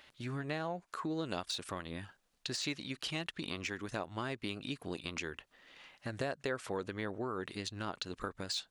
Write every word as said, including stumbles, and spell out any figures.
You are now cool enough, Sophronia, to see that you can't be injured without my being equally injured, and that therefore the mere word is not to the purpose.